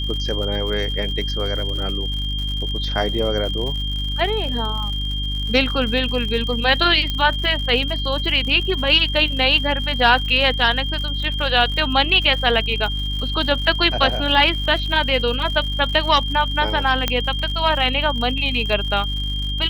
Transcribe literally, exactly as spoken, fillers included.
खुद से बनाए हुए एंटिक्स वगैरह बना लूं, तो कुछ आइडिया वगैरह दो। अरे हाँ, बिल्कुल बिल्कुल बिल्कुल, मैं तो इस बात से सही में सोच रही थी कि भाई कहीं नई घर पे जाके अचानक से तुम शिफ्ट हो जाते हो, मन ही कैसा लगेगा उसको, जब तक कोई पर्सनलाइज टच ना दे दो ना, तब तब तक वो अपना अपना सा हाँ ना लगे, तब तक तो वहाँ रहने का मन ही नहीं करता।